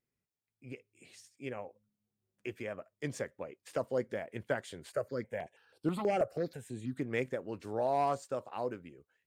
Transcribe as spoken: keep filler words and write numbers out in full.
you know, if you have an insect bite, stuff like that, infection, stuff like that. There's a lot of poultices you can make that will draw stuff out of you.